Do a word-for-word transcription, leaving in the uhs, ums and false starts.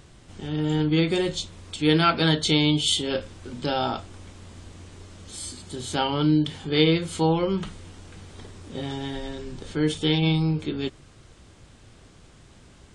and we're gonna ch we're not gonna change uh, the the sound waveform. And the first thing we